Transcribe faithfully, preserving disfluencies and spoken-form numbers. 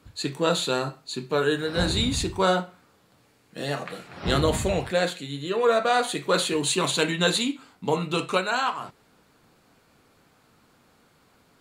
C'est quoi ça? C'est pas les nazis? C'est quoi? Merde. Il y a un enfant en classe qui dit « Oh là-bas, c'est quoi? C'est aussi un salut nazi? Bande de connards !»